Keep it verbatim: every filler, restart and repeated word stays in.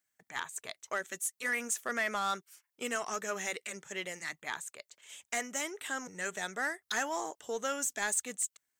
basket. Or if it's earrings for my mom, you know, I'll go ahead and put it in that basket. And then come November, I will pull those baskets